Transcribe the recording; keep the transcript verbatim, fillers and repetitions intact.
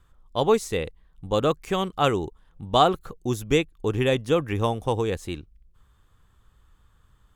অৱশ্যে, বদক্ষন আৰু Balkh Uzbek অধিৰাজ্যৰ দৃঢ় অংশ হৈ আছিল।